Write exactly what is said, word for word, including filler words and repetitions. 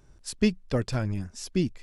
Speak, D'Artagnan, speak.